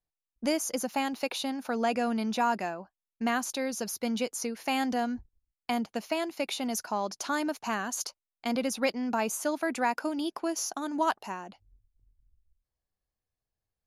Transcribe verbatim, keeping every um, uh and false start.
This is a fanfiction for LEGO Ninjago, Masters of Spinjitzu fandom, and the fanfiction is called Time of Past, and it is written by Silver Draconiquus on Wattpad.